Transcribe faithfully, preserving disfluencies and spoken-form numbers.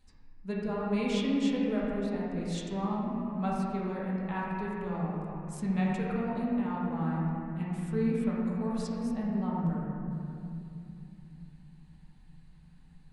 The Dalmatian should represent a strong, muscular, and active dog, symmetrical in outline, and free from coarseness and lumber.